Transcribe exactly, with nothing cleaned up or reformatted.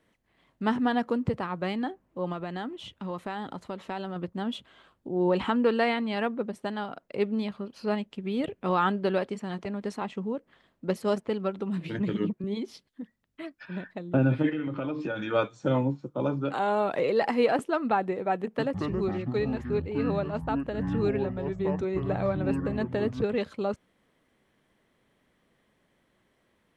مهما انا كنت تعبانه وما بنامش، هو فعلا الاطفال فعلا ما بتنامش. والحمد لله يعني يا رب. بس انا ابني خصوصا الكبير هو عنده دلوقتي سنتين وتسعة شهور، بس هو ستيل برضو ما ربنا يخليك. بينامنيش. ربنا يخليك. انا فاكر ان خلاص يعني بعد سنه ونص خلاص بقى. اه لا، هي اصلا بعد بعد الثلاث شهور. هي كل الناس تقول ايه هو الاصعب ثلاث شهور لما البيبي يتولد، لا وانا بستنى الثلاث شهور يخلص.